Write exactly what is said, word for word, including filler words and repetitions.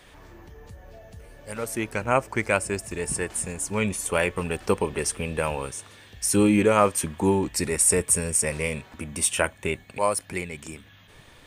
And also you can have quick access to the settings when you swipe from the top of the screen downwards, so you don't have to go to the settings and then be distracted whilst playing a game.